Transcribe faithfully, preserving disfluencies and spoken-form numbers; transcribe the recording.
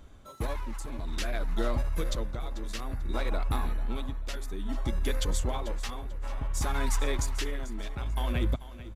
Welcome to my lab, girl. Put your goggles on. Later on, when you're thirsty, you could get your swallow on. Science experiment. I'm on a